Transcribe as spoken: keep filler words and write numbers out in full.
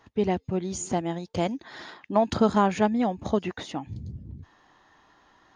Mais la police américaine n'entrera jamais en production.